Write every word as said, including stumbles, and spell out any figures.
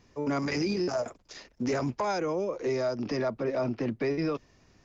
una medida de amparo eh, ante, la, ante el pedido